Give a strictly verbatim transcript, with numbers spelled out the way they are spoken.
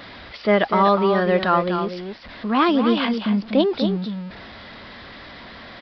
said all the other dollies. Raggedy has been thinking.